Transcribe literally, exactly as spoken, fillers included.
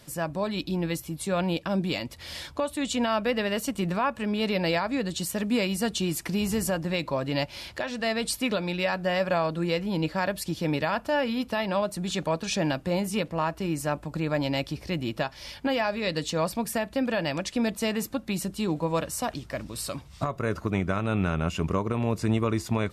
za bolji investicioni ambijent. Gostujući na B devedeset dva, premijer je najavio da će Srbija izaći iz krize za dve godine. Kaže da je već stigla milijarda evra od Ujedinjenih Arapskih Emirata i taj novac biće potrošen na penzije, plate i za pokrivanje nekih kredita. Najavio je da će osmog septembra nemački Mercedes potpisati ugovor sa Ikarbusom. A prethodnih dana na našem programu ocenjivali smo